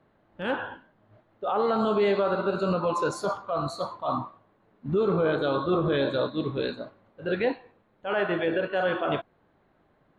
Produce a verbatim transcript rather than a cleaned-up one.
হ্যাঁ, তো আল্লাহ নবী এবাদতের জন্য বলছে সফকান সফকান, দূর হয়ে যাও, দূর হয়ে যাও, দূর হয়ে যাও, এদেরকে তাড়াই দেবে, এদেরকে আর ওই পানি